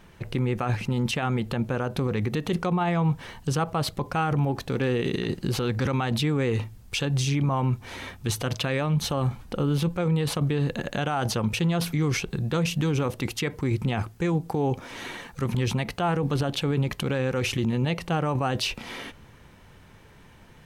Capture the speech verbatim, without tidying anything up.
takimi wahnięciami temperatury. Gdy tylko mają zapas pokarmu, który zgromadziły przed zimą wystarczająco, to zupełnie sobie radzą. Przyniosły już dość dużo w tych ciepłych dniach pyłku, również nektaru, bo zaczęły niektóre rośliny nektarować.